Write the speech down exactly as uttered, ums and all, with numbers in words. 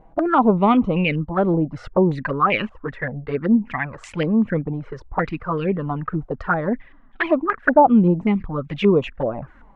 "We're not a-vaunting in bloodily disposed Goliath," returned David, drawing a sling from beneath his party-coloured and uncouth attire. "I have not forgotten the example of the Jewish boy.